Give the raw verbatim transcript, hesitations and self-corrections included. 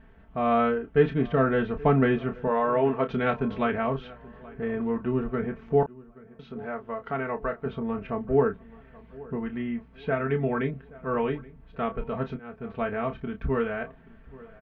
Uh, basically started as a fundraiser for our own Hudson Athens Lighthouse, and what we'll do is we're going to hit four and have uh, continental breakfast and lunch on board, where we leave Saturday morning early, stop at the Hudson Athens Lighthouse, get a tour of that,